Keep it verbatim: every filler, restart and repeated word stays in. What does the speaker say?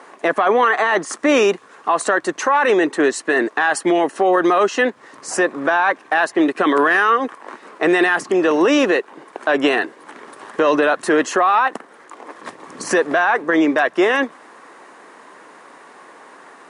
If I want to add speed, I'll start to trot him into a spin. Ask more forward motion, sit back, ask him to come around, and then ask him to leave it again. Build it up to a trot, sit back, bring him back in,